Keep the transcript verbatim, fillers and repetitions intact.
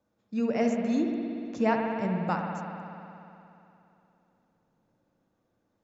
U S D, Kyat and Baht.